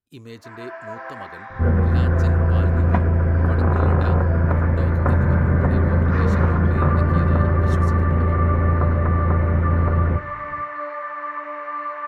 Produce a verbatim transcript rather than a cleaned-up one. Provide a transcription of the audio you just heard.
ഇമേജിന്റെ മൂത്ത മകൻ ലാചെൻ പാൽഗോങ് വടക്കൻ ലഡാക്ക്, റുണ്ടോക് എന്നിവ ഉൾപ്പെടെയുള്ള പ്രദേശങ്ങൾ കീഴടക്കിയതായി വിശ്വസിക്കപ്പെടുന്നു.